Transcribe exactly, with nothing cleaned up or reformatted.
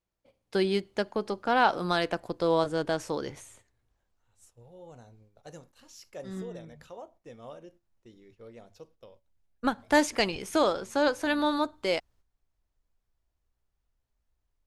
と言ったことから生まれたことわざだそうです。そうなんだ。あ、でも確かにそうだよね。うん。川って回るっていう表現はちょっと、まあなんか、確かに、そう、そ、それも思って、